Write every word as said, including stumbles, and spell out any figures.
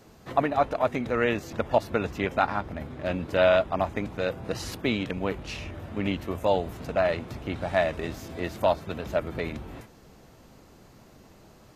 I mean, I, I think there is the possibility of that happening, and uh, and I think that the speed in which we need to evolve today to keep ahead is, is faster than it's ever been.